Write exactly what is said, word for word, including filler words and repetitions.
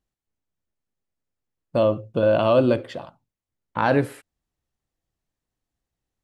طب آه، هقول لك شع- عارف